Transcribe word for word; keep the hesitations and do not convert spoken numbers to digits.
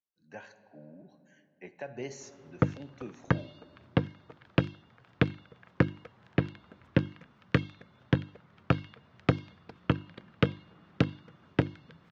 d'Harcourt est abbesse de Fontevraud.